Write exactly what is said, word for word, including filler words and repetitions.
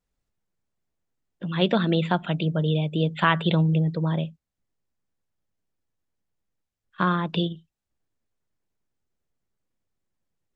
तुम्हारी तो हमेशा फटी पड़ी रहती है, साथ ही रहूंगी मैं तुम्हारे। हाँ ठीक।